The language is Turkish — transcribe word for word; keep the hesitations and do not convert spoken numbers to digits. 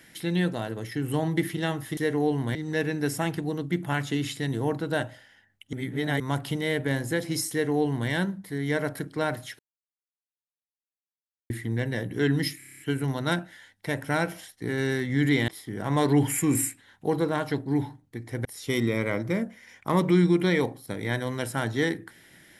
işleniyor galiba. Şu zombi filan filmleri olmayan filmlerinde sanki bunu bir parça işleniyor. Orada da bir, bir makineye benzer hisleri olmayan e, yaratıklar çıkıyor filmlerinde. Yani ölmüş sözüm ona tekrar e, yürüyen ama ruhsuz. Orada daha çok ruh bir tebe- şeyle herhalde. Ama duyguda yoksa. Yani onlar sadece